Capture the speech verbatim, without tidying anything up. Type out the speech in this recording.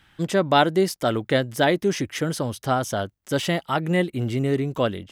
आमच्या बार्देस तालुक्यांत जायत्यो शिक्षण संस्था आसात, जशें आग्नेल इंजिनियरिंग कॉलेज.